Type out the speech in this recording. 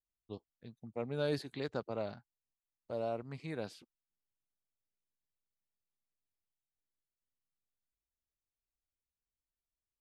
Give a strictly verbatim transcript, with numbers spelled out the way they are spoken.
en comprarme una bicicleta para, para dar mis giras.